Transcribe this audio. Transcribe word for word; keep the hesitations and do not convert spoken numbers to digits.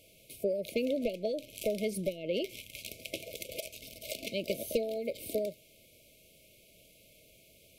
for a finger bubble for his body. Make a third for